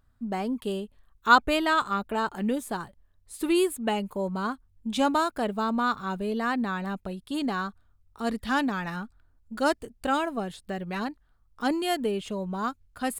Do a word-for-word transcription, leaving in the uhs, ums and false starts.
બેંકે આપેલા આંકડા અનુસાર સ્વિસ બેંકોમાં જમા કરવામાં આવેલા નાણાં પૈકીના અર્ધા નાણાં ગત ત્રણ વર્ષ દરમિયાન અન્ય દેશોમાં ખસેડવામાં આવ્યા હતા.